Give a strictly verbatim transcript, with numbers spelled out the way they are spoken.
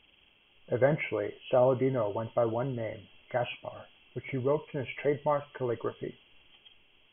Eventually, Saladino went by one name, Gaspar, which he wrote in his trademark calligraphy.